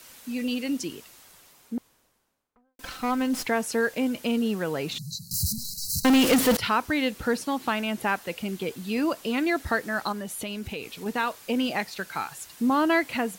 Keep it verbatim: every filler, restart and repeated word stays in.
you need Indeed. Common stressor in any relationship. Money is the top-rated personal finance app that can get you and your partner on the same page without any extra cost. Monarch has